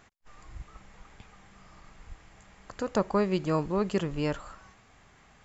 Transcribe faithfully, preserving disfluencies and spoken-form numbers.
кто такой видеоблогер вверх